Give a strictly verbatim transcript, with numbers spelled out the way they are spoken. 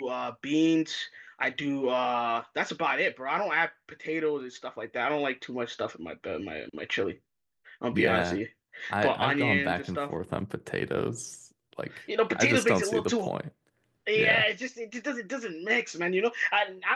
uh, beans. I do. Uh, that's about it, bro. I don't add potatoes and stuff like that. I don't like too much stuff in my my my chili. I'll be yeah, honest with you. I, but I've gone back and, and forth on potatoes. Like you know, potatoes I just don't see the too, point. Yeah, yeah, it just it just doesn't doesn't mix, man. You know, I